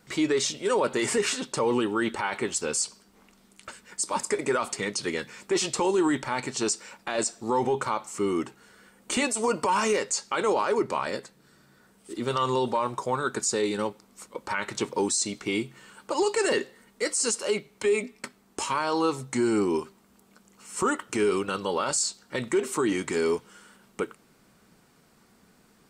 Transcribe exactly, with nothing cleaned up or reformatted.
P, they should, you know what, they, they should totally repackage this. Spot's gonna get off tangent again. They should totally repackage this as RoboCop food. Kids would buy it. I know I would buy it. Even on the little bottom corner, it could say, you know, a package of O C P. But look at it. It's just a big pile of goo. Fruit goo, nonetheless. And good for you goo. But